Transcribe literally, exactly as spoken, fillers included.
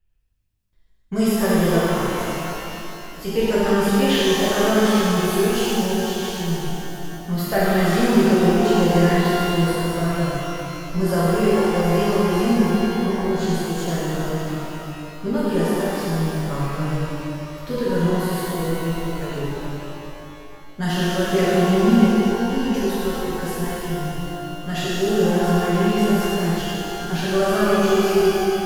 Мы искали безопасность. Теперь, когда мы спешились, оказалось, что мы все еще не защищены. Мы встали на землю, и получили одиночество поиска поля. Мы забыли, как сделали длинную, но очень случайную войну. Многие остались на ней. Кто-то вернулся с холодной продуктом. Наши животы окаменели, и чувствовали прикосновение. Наши губы разморились от скачки. Наши глаза